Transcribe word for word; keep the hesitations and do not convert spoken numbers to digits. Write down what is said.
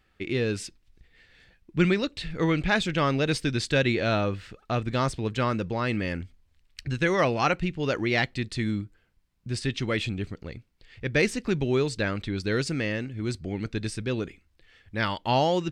is when we looked, or when Pastor John led us through the study of, of the Gospel of John, the blind man, that there were a lot of people that reacted to the situation differently. It basically boils down to is there is a man who is born with a disability. Now, all the